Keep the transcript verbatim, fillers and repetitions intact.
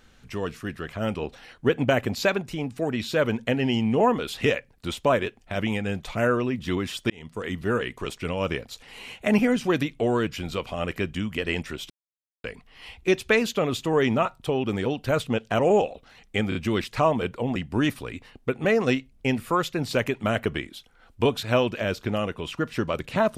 George Friedrich Handel, written back in seventeen forty-seven and an enormous hit, despite it having an entirely Jewish theme for a very Christian audience. And here's where the origins of Hanukkah do get interesting. It's based on a story not told in the Old Testament at all, in the Jewish Talmud only briefly, but mainly in First and Second Maccabees, books held as canonical scripture by the Catholics.